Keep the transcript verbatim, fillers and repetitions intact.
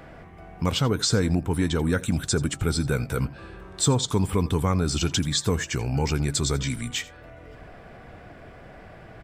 Marszałek Sejmu powiedział, jakim chce być prezydentem, co skonfrontowane z rzeczywistością może nieco zadziwić.